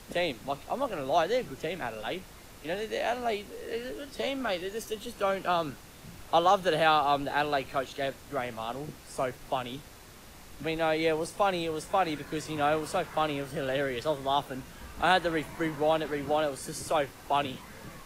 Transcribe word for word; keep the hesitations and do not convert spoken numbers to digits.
team. Like, I'm not going to lie, they're a good team, Adelaide. You know, they're Adelaide, they're a good team, mate. They just, they just don't, um, I love that how, um, the Adelaide coach gave Graham Arnold. So funny. I mean, uh, yeah, it was funny, it was funny because, you know, it was so funny, it was hilarious. I was laughing. I had to re rewind it, rewind it, it was just so funny.